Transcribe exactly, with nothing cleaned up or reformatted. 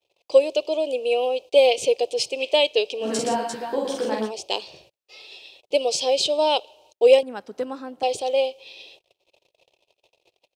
こういうところに身を置いて生活してみたいという気持ちが大きくなりました。でも最初は親にはとても反対され、